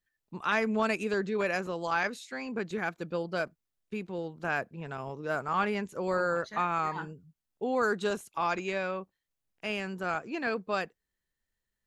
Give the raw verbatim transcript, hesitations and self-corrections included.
I want to either do it as a live stream, but you have to build up people that, you know, an audience, or oh, um yeah. or just audio. And uh, you know, but